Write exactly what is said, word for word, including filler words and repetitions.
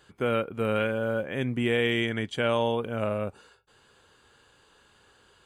the the N B A, N H L, uh,